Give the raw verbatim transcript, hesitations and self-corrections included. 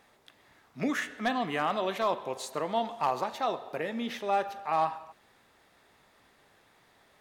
Muž menom Ján ležal pod stromom a začal premýšľať a